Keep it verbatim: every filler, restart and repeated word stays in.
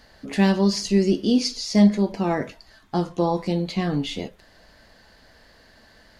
It travels through the east-central part of Balkan Township.